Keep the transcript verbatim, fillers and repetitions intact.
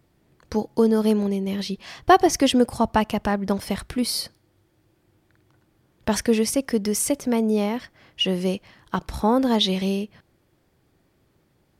pour honorer mon énergie. Pas parce que je me crois pas capable d'en faire plus. Parce que je sais que de cette manière, je vais apprendre à gérer